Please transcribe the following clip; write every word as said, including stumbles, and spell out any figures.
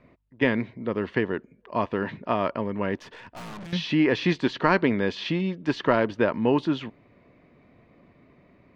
again, another favorite author, uh, Ellen White, um, she, as she's describing this, she describes that Moses